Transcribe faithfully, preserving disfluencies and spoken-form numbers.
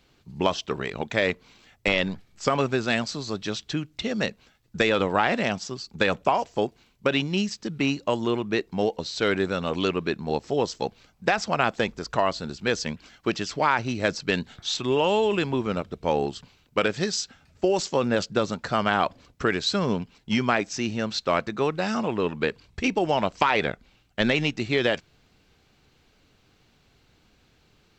blustery, okay? And some of his answers are just too timid. They are the right answers. They are thoughtful, but he needs to be a little bit more assertive and a little bit more forceful. That's what I think this Carson is missing, which is why he has been slowly moving up the polls. But if his forcefulness doesn't come out pretty soon, you might see him start to go down a little bit. People want a fighter, and they need to hear that